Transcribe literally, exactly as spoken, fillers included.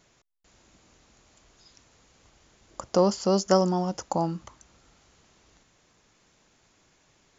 кто создал молотком